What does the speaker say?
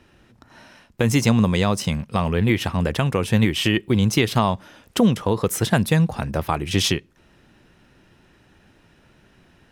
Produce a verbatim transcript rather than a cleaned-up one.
本期节目呢，我们邀请朗伦律师行的张卓轩律师为您介绍众筹和慈善捐款的法律知识。